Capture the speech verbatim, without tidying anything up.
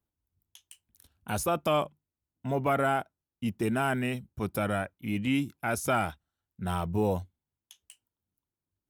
Asatọ mụbara ite naanị pụtara iri asaa na abụọ.